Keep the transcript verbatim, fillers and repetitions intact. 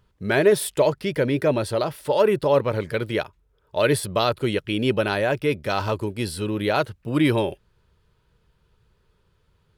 میں نے اسٹاک کی کمی کا مسئلہ فوری طور پر حل کر دیا اور اس بات کو یقینی بنایا کہ گاہکوں کی ضروریات پوری ہوں۔